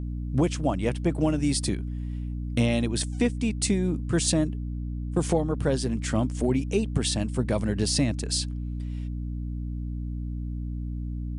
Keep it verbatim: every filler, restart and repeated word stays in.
Which one? You have to pick one of these two. And it was fifty-two percent for former President Trump, forty-eight percent for Governor DeSantis.